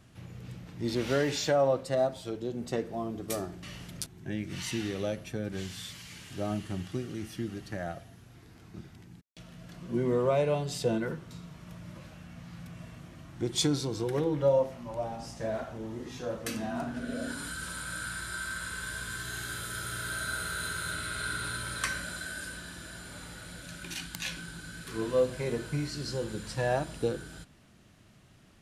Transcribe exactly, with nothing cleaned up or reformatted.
These are very shallow taps, so it didn't take long to burn. Now you can see the electrode has gone completely through the tap. We were right on center. The chisel's a little dull from the last tap. We'll resharpen that. We'll locate the pieces of the tap that